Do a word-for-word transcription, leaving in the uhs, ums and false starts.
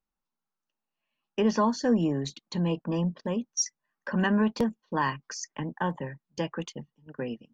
It is also used to make nameplates, commemorative plaques and other decorative engravings.